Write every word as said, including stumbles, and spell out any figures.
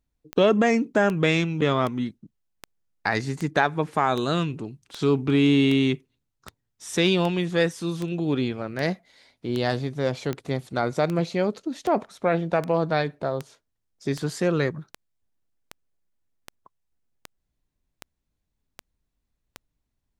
Tô bem também, meu amigo. A gente tava falando sobre cem homens versus um gorila, né? E a gente achou que tinha finalizado, mas tinha outros tópicos pra gente abordar e tal. Não sei se você lembra.